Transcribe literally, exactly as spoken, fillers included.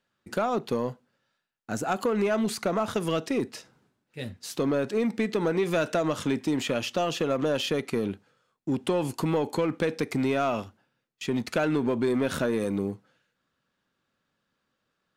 נקרא אותו, אז הכל נהיה מוסכמה חברתית. כן. זאת אומרת, אם פתאום אני ואתה מחליטים שהשטר של המאה שקל הוא טוב כמו כל פתק נייר שנתקלנו בו בימי חיינו,